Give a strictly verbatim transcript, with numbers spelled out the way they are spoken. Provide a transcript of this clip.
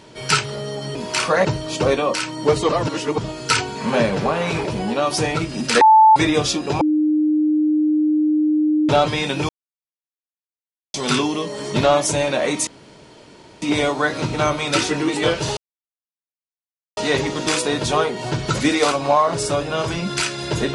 Crack, straight up. What's up, man? Wayne, you know what I'm saying? He, he that video shoot the. You know what I mean? The new Luda. You know what I'm saying? The A T L record. You know what I mean? That shit video. Yeah, he produced that joint video tomorrow. So you know what I mean?